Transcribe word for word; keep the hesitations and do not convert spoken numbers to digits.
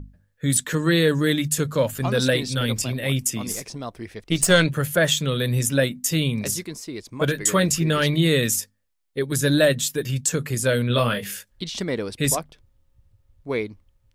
whose career really took off in the late nineteen eighties. He turned professional in his late teens, As you can see, it's much but at twenty-nine years, it was alleged that he took his own life. Each tomato is his plucked, weighed,